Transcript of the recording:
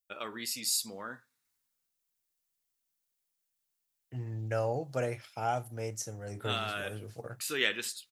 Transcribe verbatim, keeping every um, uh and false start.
A Reese's s'more? No, but I have made some really crazy uh, s'mores before. So yeah, just